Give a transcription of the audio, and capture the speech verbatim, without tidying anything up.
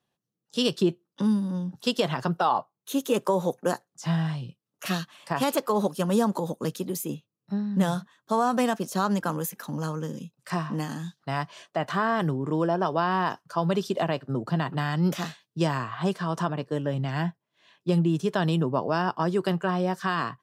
ขี้เกียจคิดอืมขี้เกียจหาคำตอบขี้เกียจโกหกด้วยใช่ค่ะแค่จะโกหกยังไม่ยอมโกหกเลยคิดดูสิเนอะเพราะว่าไม่รับผิดชอบในความรู้สึกของเราเลยค่ะนะนะแต่ถ้าหนูรู้แล้วล่ะว่าเขาไม่ได้คิดอะไรกับหนูขนาดนั้นอย่าให้เขาทำอะไรเกินเลยนะยังดีที่ตอนนี้หนูบอกว่าอ๋ออยู่กันไกลอะค่ะ